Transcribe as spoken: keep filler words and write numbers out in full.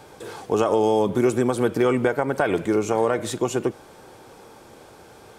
Ο, ο Πύρος Δήμας με τρία Ολυμπιακά μετάλλια. Ο κύριος Ζαγοράκης σήκωσε το